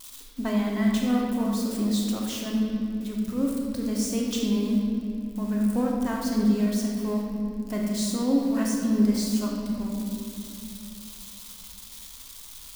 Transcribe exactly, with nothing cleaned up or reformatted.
By a natural course of instruction, you proved to the sage men over four thousand years ago that the soul was indestructible.